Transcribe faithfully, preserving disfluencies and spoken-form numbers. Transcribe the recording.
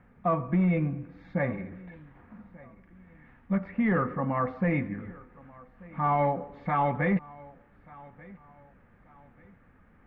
of being saved. Let's hear from our Savior how salvation